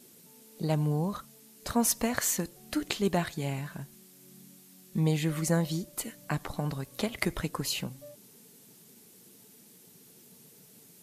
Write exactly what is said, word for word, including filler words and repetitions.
L'amour transperce toutes les barrières, mais je vous invite à prendre quelques précautions.